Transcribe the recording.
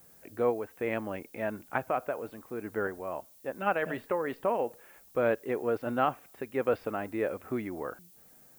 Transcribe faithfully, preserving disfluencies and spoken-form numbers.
go with family, and I thought that was included very well. Not every story is told, but it was enough to give us an idea of who you were.